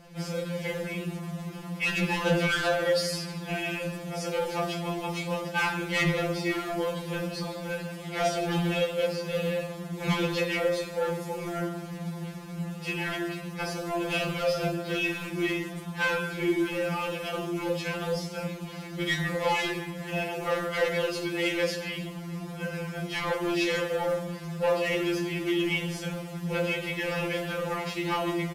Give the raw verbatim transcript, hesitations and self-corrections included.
Sensitivity, animal awareness, and as a touchable, which will navigate them to what films on the resident as the generic support for generic as a that we have through our developmental channels. We do provide our variables with A S P, and Joe will share more what A S P really means and what you can get out of it, or actually how we can